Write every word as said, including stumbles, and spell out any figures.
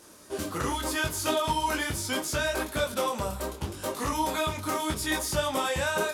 Крутятся улицы, церковь дома, кругом крутится моя